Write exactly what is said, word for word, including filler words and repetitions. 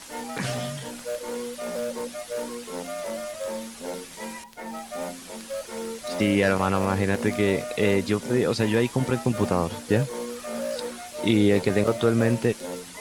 Sí, hermano, imagínate que eh, yo pedí, o sea, yo ahí compré el computador, ¿ya? Y el que tengo actualmente